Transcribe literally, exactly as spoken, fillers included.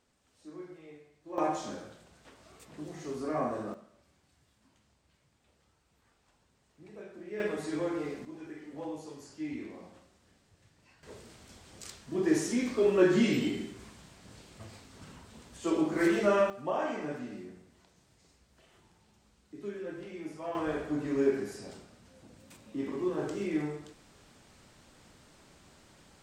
Сьогодні плаче, тому що зранена. Мені так приємно сьогодні бути таким голосом з Києва. Бути свідком надії, що Україна має надію. І тою надією з вами поділитися. І про ту надію